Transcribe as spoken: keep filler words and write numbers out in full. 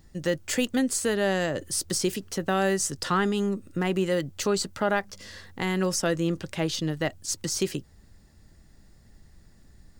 the treatments that are specific to those, the timing, maybe the choice of product, and also the implication of that specific.